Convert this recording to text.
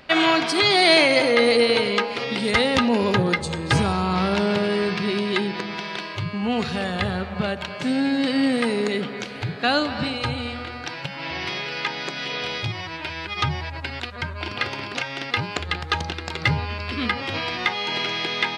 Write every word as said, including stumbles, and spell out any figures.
मुझे ये मौजज़ा भी मुहब्बत कभी